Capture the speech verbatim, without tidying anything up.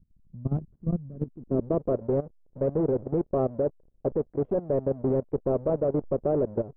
ਮਾਰਕਸਵਾਦ ਬਾਰੇ ਕਿਤਾਬਾਂ ਪੜ੍ਹਦਿਆਂ ਮੈਨੂੰ ਰਜਨੀਕਾਂਤ ਅਤੇ ਕ੍ਰਿਸ਼ਨ ਮੈਨਨ ਦੀਆਂ ਕਿਤਾਬਾਂ ਦਾ ਵੀ ਪਤਾ ਲੱਗਾ।